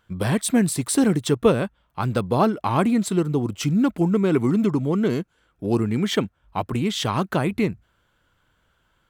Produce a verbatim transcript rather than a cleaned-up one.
Batsman sixer அடிச்சப்ப அந்த பால் ஆடியன்ஸ்ல இருந்த ஒரு சின்ன பொண்ணு மேல விழுந்துடுமோன்னு ஒரு நிமிஷம் அப்படியே ஷாக் ஆயிட்டேன்.